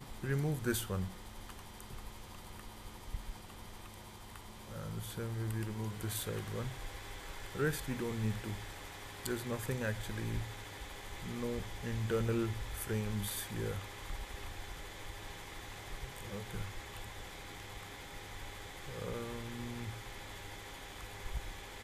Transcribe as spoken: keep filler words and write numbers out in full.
remove this one, and the same way we remove this side one. Rest we don't need to. There's nothing actually, no internal frames here. Okay. Um,